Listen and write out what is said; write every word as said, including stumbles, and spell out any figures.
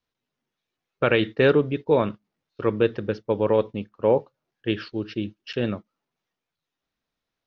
Перейти Рубікон — зробити безповоротний крок, рішучий вчинок